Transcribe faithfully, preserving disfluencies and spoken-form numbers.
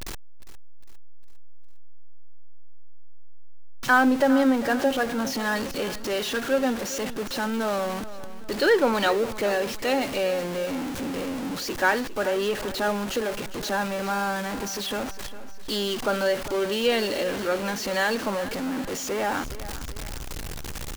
A mí también me encanta el rock nacional. Este, yo creo que empecé escuchando... Tuve como una búsqueda, ¿viste? Eh, de, de musical. Por ahí escuchaba mucho lo que escuchaba mi hermana, qué sé yo. Y cuando descubrí el, el rock nacional, como que me empecé a...